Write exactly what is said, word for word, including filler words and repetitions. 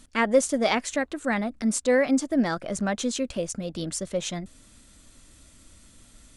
Add this to the extract of rennet and stir into the milk as much as your taste may deem sufficient.